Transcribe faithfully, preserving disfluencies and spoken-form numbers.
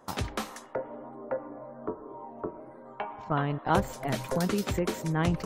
Find us at twenty-six ninety